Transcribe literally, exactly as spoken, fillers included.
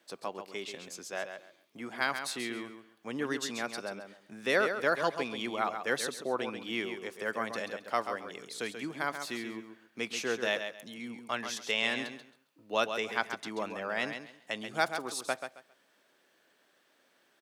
to publications is that you have to, when you're reaching out to them, they're they're helping you out. They're supporting you if they're going to end up covering you. So you have to make sure that you understand what they have to do on their end, and you have to respect